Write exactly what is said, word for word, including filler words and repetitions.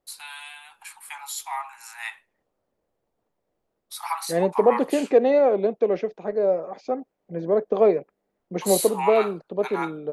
بس آه، اشوف يعني السوق عامل ازاي. بصراحه لسه يعني ما انت برضك في قررتش. امكانيه اللي انت لو شفت حاجه احسن بالنسبه لك تغير، مش بص مرتبط هو بقى انا ارتباط انا